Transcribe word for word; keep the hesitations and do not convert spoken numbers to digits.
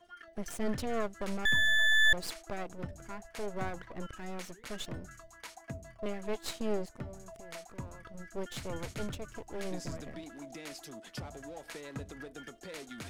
The center of the market was spread with costly rugs and piles of cushions, their rich hues glowing through the gold with which they were intricately embroidered. This is the beat we dance to. Tribal warfare, let the rhythm prepare you.